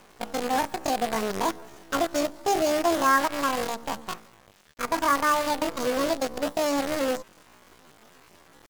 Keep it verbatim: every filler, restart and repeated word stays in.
ഇത് ലോക്ക് ചെയ്ത് കൊണ്ടില്ലേ അത് ക്ലിക്ക് വീണ്ടും ലോവർ ലെവലിലേക്ക് എത്താം. അപ്പോൾ സ്വാഭാവികമായിട്ടും എങ്ങനെ ഡിഗ്രി ചെയ്യുന്നു